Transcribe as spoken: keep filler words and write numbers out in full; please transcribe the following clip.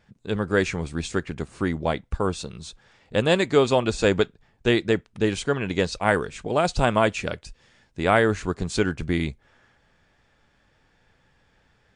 immigration was restricted to free white persons. And then it goes on to say, but they, they, they discriminate against Irish. Well, last time I checked, the Irish were considered to be